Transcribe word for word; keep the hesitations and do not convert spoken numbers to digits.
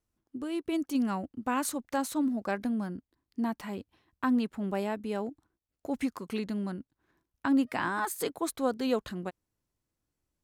बै पेन्टिंआव बा सप्ता सम हगारदोंमोन, नाथाय आंनि फंबायआ बेयाव कफि खोख्लैदोंमोन। आंनि गासै खस्त'आ दैयाव थांबाय।